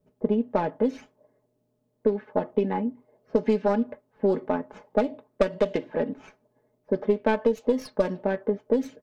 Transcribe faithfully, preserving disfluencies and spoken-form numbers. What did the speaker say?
three part is two forty-nine. So we want four parts, right? That's the difference. So three part is this, one part is this,